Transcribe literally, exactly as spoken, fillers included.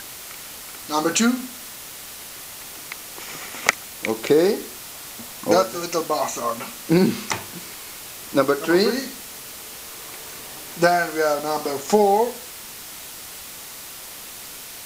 Number two. Okay. That oh. little bastard. Number three. Number three. Then we have number four.